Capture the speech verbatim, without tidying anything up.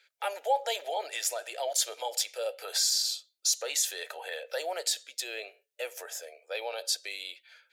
And what they want is like the ultimate multi-purpose space vehicle here. They want it to be doing everything. They want it to be